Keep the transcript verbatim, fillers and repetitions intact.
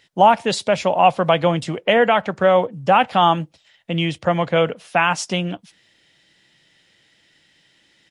Lock this special offer by going to air doctor pro dot com and use promo code FASTING.